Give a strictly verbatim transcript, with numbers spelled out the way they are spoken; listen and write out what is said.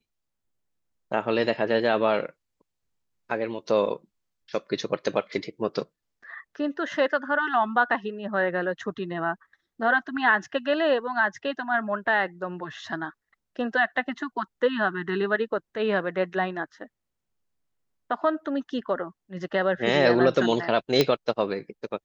তাহলে দেখা যায় যে আবার আগের মতো সবকিছু করতে পারছি ঠিক মতো। কিন্তু সে তো ধরো লম্বা কাহিনী হয়ে গেল ছুটি নেওয়া। ধরো তুমি আজকে গেলে এবং আজকেই তোমার মনটা একদম বসছে না, কিন্তু একটা কিছু করতেই হবে, ডেলিভারি করতেই হবে, ডেডলাইন আছে, তখন তুমি কি করো নিজেকে আবার হ্যাঁ, ফিরিয়ে ওগুলো আনার তো মন জন্য? খারাপ নিয়েই করতে হবে, কিন্তু